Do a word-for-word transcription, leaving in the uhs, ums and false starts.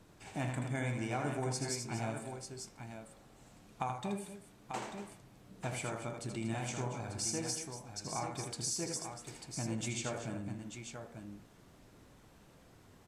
And comparing the outer voices, I have octave, octave, F sharp up to D natural, I have a sixth, so octave to sixth, and then G sharp and, and then G sharp and